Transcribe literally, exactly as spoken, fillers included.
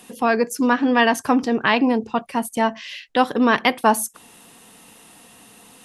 Folge zu machen, weil das kommt im eigenen Podcast ja doch immer etwas